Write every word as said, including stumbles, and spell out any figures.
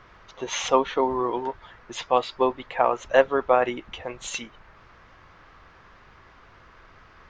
This social rule is possible because everybody can see.